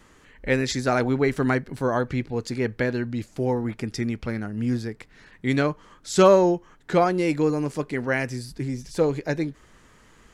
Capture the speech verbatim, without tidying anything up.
And then she's like, we wait for my for our people to get better before we continue playing our music, you know. So Kanye goes on the fucking rant. He's he's so I think